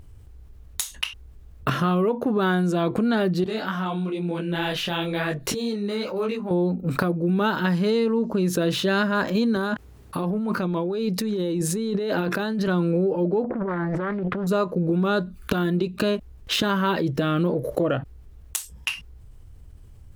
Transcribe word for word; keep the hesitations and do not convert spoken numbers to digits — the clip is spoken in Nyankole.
Ahabw'okubanza kunagire aha murimo nashanga hatiine oriho nkaguma aheeru kuhisa shaaha ina ahu mukama waitu yaizire akangira ngu ogw'okubanza nituza kuguma tutandike shaaha itaano okukora.